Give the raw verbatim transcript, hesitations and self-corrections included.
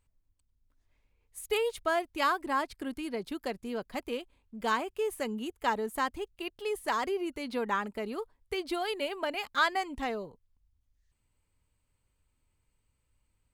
Stage પર ત્યાગરાજ કૃતિ રજૂ કરતી વખતે ગાયકે સંગીતકારો સાથે કેટલી સારી રીતે જોડાણ કર્યું તે જોઈને મને આનંદ થયો.